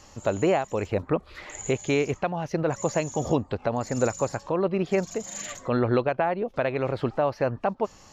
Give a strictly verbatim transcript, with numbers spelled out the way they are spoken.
aldea, por ejemplo, es que estamos haciendo las cosas en conjunto, estamos haciendo las cosas con los dirigentes, con los locatarios, para que los resultados sean tan positivos.